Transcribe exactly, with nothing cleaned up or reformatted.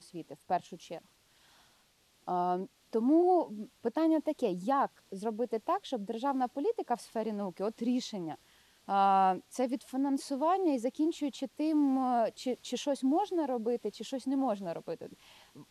освіти в першу чергу. Тому питання таке, як зробити так, щоб державна політика в сфері науки, от рішення, це від фінансування і закінчуючи тим, чи, чи щось можна робити, чи щось не можна робити.